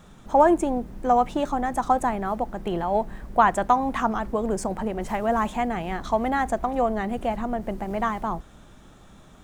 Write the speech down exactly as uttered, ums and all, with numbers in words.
เพราะว่าจริงๆเราว่าพี่เขาน่าจะเข้าใจนะปกติแล้วกว่าจะต้องทำอาร์ตเวิร์กหรือส่งผลิตมันใช้เวลาแค่ไหนอ่ะเขาไม่น่าจะต้องโยนงานให้แกถ้ามันเป็นไปไม่ได้เปล่า